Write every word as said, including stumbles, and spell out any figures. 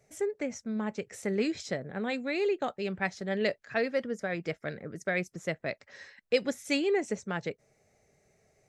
isn't this magic solution? And I really got the impression, and look, COVID was very different. It was very specific. It was seen as this magic